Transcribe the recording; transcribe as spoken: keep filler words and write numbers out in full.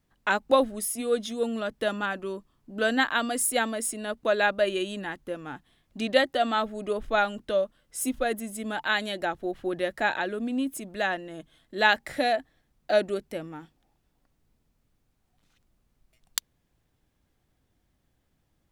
Àkpɔ ʋu siwo dzi woŋlɔ tema ɖo. Gblɔ na ame sia ame si nèkpɔ la be yeyina tema. Ɖi ɖe temaʋuɖoƒea ŋutɔ si ƒe didime anye gaƒoƒo ɖeka alo miniti blaene la ke eɖo tema.